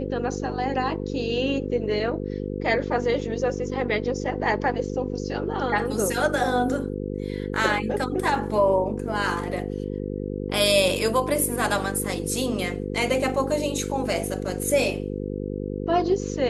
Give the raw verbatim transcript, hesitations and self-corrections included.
tentando acelerar aqui, entendeu? Quero fazer jus a esses remédios de ansiedade para ver se estão funcionando. Tá funcionando. Ah, então tá bom, Clara. É, eu vou precisar dar uma saidinha. Aí daqui a pouco a gente conversa, pode ser? Pode ser.